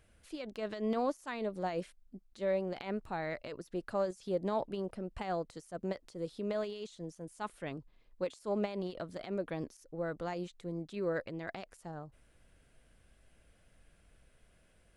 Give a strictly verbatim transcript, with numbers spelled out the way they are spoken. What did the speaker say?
If he had given no sign of life during the empire, it was because he had not been compelled to submit to the humiliations and suffering which so many of the immigrants were obliged to endure in their exile.